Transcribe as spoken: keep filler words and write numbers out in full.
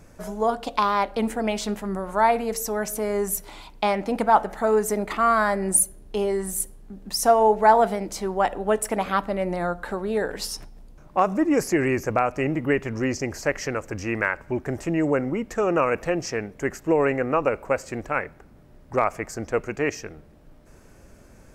Look at information from a variety of sources and think about the pros and cons is so relevant to what, what's going to happen in their careers. Our video series about the integrated reasoning section of the GMAT will continue when we turn our attention to exploring another question type, graphics interpretation.